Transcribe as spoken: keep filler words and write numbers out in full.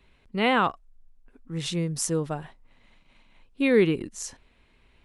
"Now," resumed Silver, "here it is.